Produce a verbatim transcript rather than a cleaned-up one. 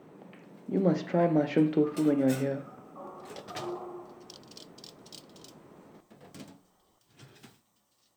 YOU must Try Mushroom Tofu when YOU Are here